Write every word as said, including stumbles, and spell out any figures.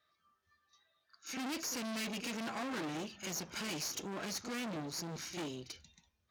Flumixin may be given orally, as a paste, or as granules in feed.